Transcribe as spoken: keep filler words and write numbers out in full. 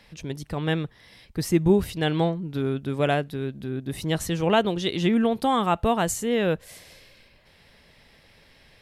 Je me dis quand même que c'est beau finalement de, de, voilà, de, de, de finir ces jours-là. Donc j'ai, j'ai eu longtemps un rapport assez... Euh,